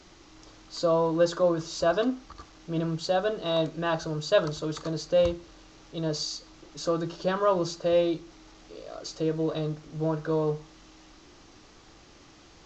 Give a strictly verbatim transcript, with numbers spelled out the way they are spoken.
So let's go with seven, minimum seven and maximum seven. So it's going to stay in a, so the camera will stay uh, stable and won't go